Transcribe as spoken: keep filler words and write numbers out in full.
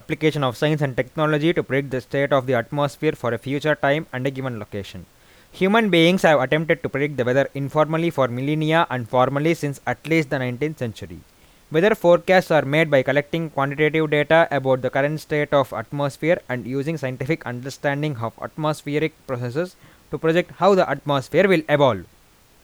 application of science and technology to predict the state of the atmosphere for a future time and a given location. Human beings have attempted to predict the weather informally for millennia and formally since at least the nineteenth century. Weather forecasts are made by collecting quantitative data about the current state of atmosphere and using scientific understanding of atmospheric processes to project how the atmosphere will evolve.